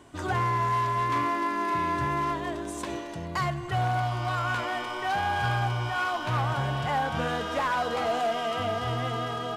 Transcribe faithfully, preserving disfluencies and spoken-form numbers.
class, and no one, no, no one ever doubted